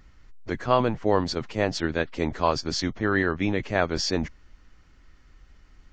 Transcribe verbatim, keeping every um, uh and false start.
The common forms of cancer that can cause the superior vena cava syndrome